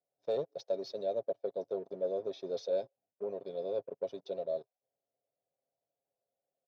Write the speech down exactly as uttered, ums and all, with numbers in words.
fet està dissenyada per fer que el teu ordinador deixi de ser un ordinador de propòsit general.